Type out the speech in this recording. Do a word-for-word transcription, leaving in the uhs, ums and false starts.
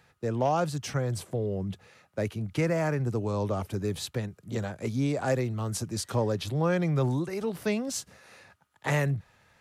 Their lives are transformed. They can get out into the world after they've spent, you know, a year, eighteen months at this college learning the little things and